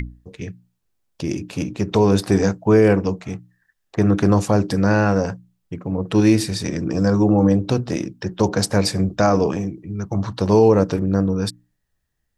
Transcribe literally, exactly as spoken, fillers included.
que, que, que, que todo esté de acuerdo, que, que no, que no falte nada. Y como tú dices, en, en algún momento te, te toca estar sentado en, en la computadora terminando de